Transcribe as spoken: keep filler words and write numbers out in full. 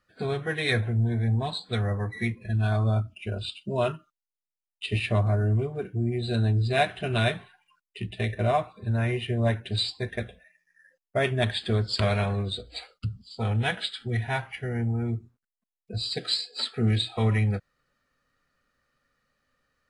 Liberty of removing most of the rubber feet, and now left just one. To show how to remove it, we use an X-Acto knife to take it off, and I usually like to stick it right next to it so I don't lose it. So next we have to remove the six screws holding the